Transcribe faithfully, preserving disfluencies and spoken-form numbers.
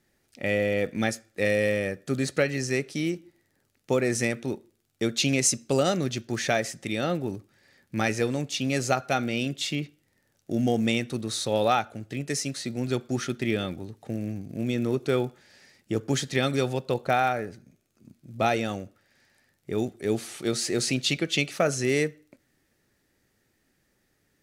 É, mas é, tudo isso para dizer que, por exemplo, eu tinha esse plano de puxar esse triângulo, mas eu não tinha exatamente o momento do solo. Ah, com trinta e cinco segundos eu puxo o triângulo, com um minuto eu, eu puxo o triângulo e eu vou tocar baião. Eu, eu, eu, eu senti que eu tinha que fazer